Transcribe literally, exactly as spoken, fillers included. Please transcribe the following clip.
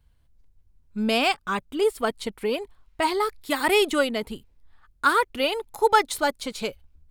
મેં આટલી સ્વચ્છ ટ્રેન પહેલાં ક્યારેય જોઈ નથી! આ ટ્રેન ખૂબ જ સ્વચ્છ છે!